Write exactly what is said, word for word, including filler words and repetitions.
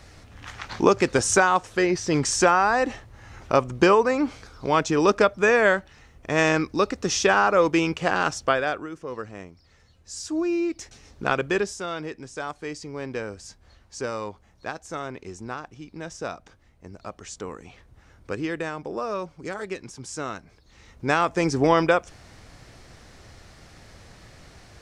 Look at the south-facing side of the building. I want you to look up there and look at the shadow being cast by that roof overhang. Sweet! Not a bit of sun hitting the south-facing windows. So that sun is not heating us up in the upper story. But here down below, we are getting some sun. Now things have warmed up.